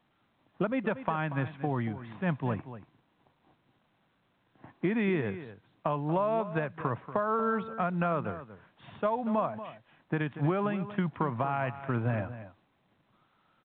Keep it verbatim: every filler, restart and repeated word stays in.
Let me define this for you simply. It is a love that prefers another so much that it's willing to provide for them.